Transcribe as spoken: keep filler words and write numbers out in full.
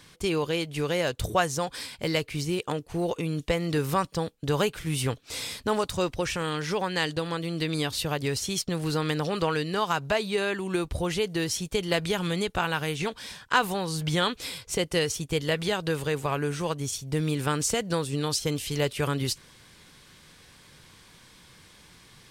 et aurait duré trois ans. L'accusé encourt une peine de vingt ans de réclusion. Dans votre prochain journal, dans moins d'une demi-heure sur Radio six, nous vous emmènerons dans le nord à Bailleul où le projet de cité de la bière mené par la région avance bien. Cette cité de la bière devrait voir le jour d'ici deux mille vingt-sept dans une ancienne filature industrielle.